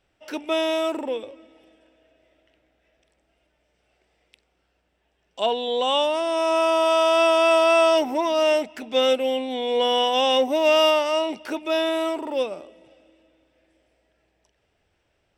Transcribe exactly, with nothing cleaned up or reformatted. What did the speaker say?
أكبر الله أكبر الله أكبر